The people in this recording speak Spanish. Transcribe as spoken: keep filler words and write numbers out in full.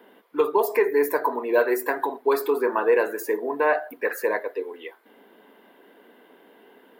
Los bosques de esta comunidad están compuestos de maderas de segunda y tercera categoría.